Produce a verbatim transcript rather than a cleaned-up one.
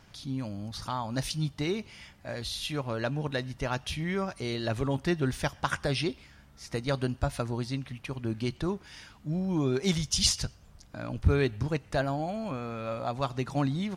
qui on sera en affinité euh, sur l'amour de la littérature et la volonté de le faire partager, c'est-à-dire de ne pas favoriser une culture de ghetto ou euh, élitiste. Euh, on peut être bourré de talent, euh, avoir des grands livres,